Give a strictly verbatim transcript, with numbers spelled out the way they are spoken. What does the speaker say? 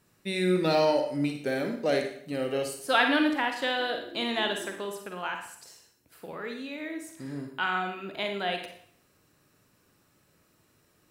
You now meet them, like, you know, those... So I've known Natasha in and out of circles for the last four years. Mm-hmm. Um, and, like,